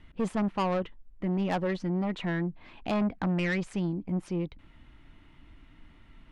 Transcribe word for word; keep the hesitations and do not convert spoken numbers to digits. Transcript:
His son followed, then the others in their turn, and a merry scene ensued.